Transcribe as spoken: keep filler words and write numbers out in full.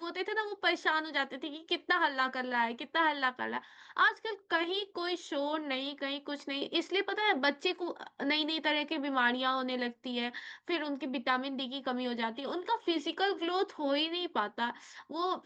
होते थे ना वो परेशान हो जाते थे कि कितना हल्ला कर रहा है, कितना हल्ला कर रहा है। आजकल कहीं कोई शोर नहीं, कहीं कुछ नहीं, इसलिए पता है बच्चे को नई-नई तरह की बीमारियाँ होने लगती है, फिर उनकी विटामिन डी की कमी हो जाती है, उनका फिजिकल ग्रोथ हो ही नहीं पाता। वो